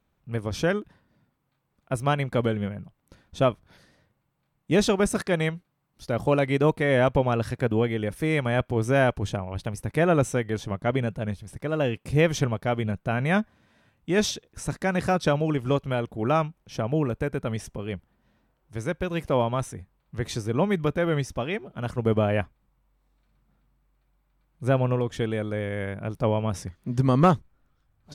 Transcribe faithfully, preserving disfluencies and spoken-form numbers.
מבשל, אז מה אני מקבל ממנו? עכשיו, יש הרבה שחקנים שאתה יכול להגיד, אוקיי, היה פה מהלכי כדורגל יפים, היה פה זה, היה פה שם, אבל כשאתה מסתכל על הסגל של מכבי נתניה, כשאתה מסתכל על ההרכב של מכבי נתניה, יש שחקן אחד שאמור לבלוט מעל כולם, שאמור לתת את המספרים. וזה פטריק טאוואמאסי. וכשזה לא מתבטא במספרים, אנחנו בבעיה. זה המונולוג שלי על, על טאוואמאסי. דממה.